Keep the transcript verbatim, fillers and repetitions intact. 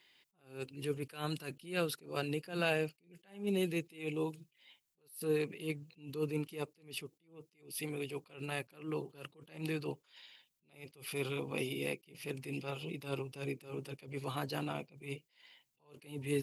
अ, जो भी काम था किया उसके बाद निकल आए क्योंकि टाइम ही नहीं देते ये लोग। बस एक दो दिन की हफ्ते में छुट्टी होती है, उसी में जो करना है कर लो, घर को टाइम दे दो। नहीं तो फिर वही है कि फिर दिन भर इधर-उधर, इधर-उधर कभी वहाँ जाना, कभी और कहीं भेज